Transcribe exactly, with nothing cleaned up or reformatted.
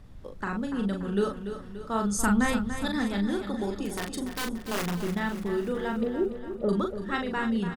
tám mươi nghìn đồng một lượng. Còn sáng nay, Ngân hàng Nhà nước công bố tỷ giá trung tâm của đồng Việt Nam với đô la Mỹ ở mức hai mươi ba nghìn